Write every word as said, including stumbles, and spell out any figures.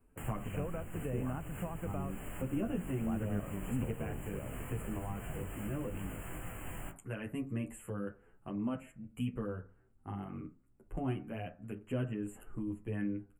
talk about showed up today before. Not to talk about. Um, but the other thing, uh, just to get back to epistemological humility, that I think makes for a much deeper um, point that the judges who've been